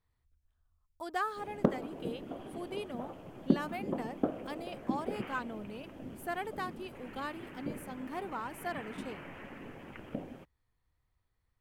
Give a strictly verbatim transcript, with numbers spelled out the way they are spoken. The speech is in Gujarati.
ઉદાહરણ તરીકે, ફુદીનો, લાવેન્ડર અને ઓરેગાનોને સરળતાથી ઉગાડી અને સંઘરવા સરળ છે.